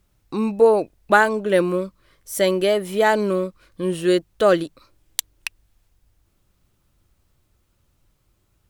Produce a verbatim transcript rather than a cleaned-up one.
Mbokpanglemu senge vianu nzue toli.